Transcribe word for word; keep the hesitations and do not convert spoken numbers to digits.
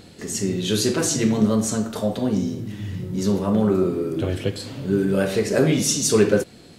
Je ne sais pas si les moins de vingt-cinq trente ans, ils, ils ont vraiment le... Le réflexe. Le, le réflexe. Ah oui, ici, sur les plateformes.